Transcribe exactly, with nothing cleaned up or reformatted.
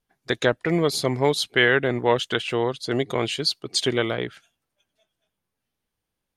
The captain was somehow spared and washed ashore, semi-conscious but still alive.